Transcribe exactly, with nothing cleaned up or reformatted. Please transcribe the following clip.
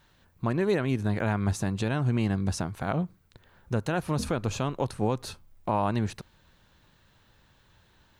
Majd nővérem írt rám Messengeren, hogy miért nem veszem fel, de a telefon az folyamatosan ott volt a nem is